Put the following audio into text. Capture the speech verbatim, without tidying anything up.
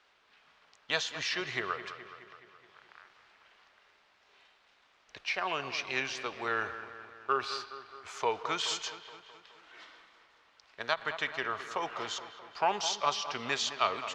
Yes, we should hear it. The challenge is that we're earth-focused, and that particular focus prompts us to miss out